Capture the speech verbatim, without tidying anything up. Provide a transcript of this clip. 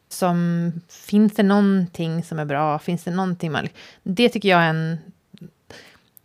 som, finns det någonting som är bra? Finns det någonting man... Det tycker jag är en...